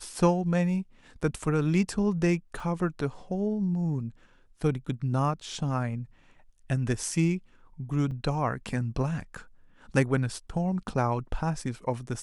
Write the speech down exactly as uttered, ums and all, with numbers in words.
so many that for a little they covered the whole moon, so it could not shine, and the sea grew dark and black, like when a storm cloud passes over the